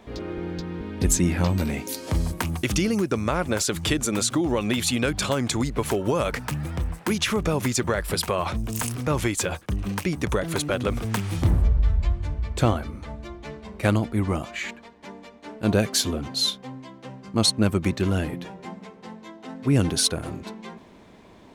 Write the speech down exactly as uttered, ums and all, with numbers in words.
It's eHarmony. If dealing with the madness of kids in the school run leaves you no time to eat before work, reach for a Belvita breakfast bar. Belvita, beat the breakfast bedlam. Time cannot be rushed, and excellence must never be delayed. We understand.